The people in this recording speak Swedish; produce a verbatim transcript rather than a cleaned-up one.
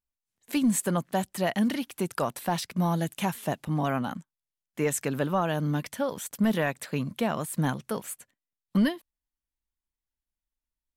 Finns det något bättre än riktigt gott färskmalet kaffe på morgonen? Det skulle väl vara en McToast med rökt skinka och smältost. Och nu